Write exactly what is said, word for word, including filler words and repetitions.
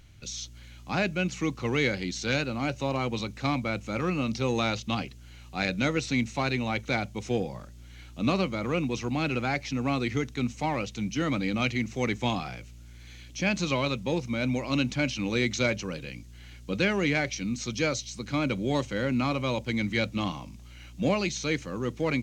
I had been through Korea, he said, and I thought I was a combat veteran until last night. I had never seen fighting like that before. Another veteran was reminded of action around the Hürtgen Forest in Germany in nineteen forty-five. Chances are that both men were unintentionally exaggerating, but their reaction suggests the kind of warfare now developing in Vietnam. Morley Safer, reporting